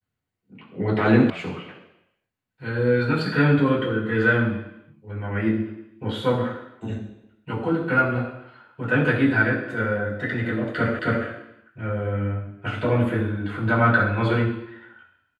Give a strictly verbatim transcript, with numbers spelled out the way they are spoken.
واتعلمت الشغل. آه، نفس الكلام اللي انت قلته، الالتزام والمواعيد والصبر. لو كل الكلام ده، واتعلمت أكيد حاجات تكنيكال أكتر أكتر. آه، عشان طبعا في ال- في الجامعة كان نظري،